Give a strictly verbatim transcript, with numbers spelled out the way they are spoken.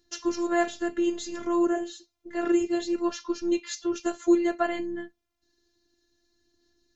boscos oberts de pins i roures, garrigues i boscos mixtos de fulla perenne.